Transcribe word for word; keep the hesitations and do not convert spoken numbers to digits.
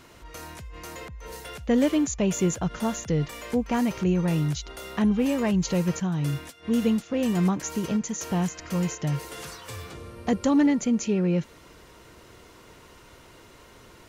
The living spaces are clustered, organically arranged, and rearranged over time, weaving freeing amongst the interspersed cloister. A dominant interior